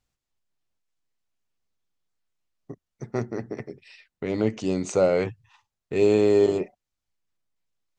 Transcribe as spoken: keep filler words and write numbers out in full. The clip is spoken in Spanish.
Bueno, quién sabe. Eh,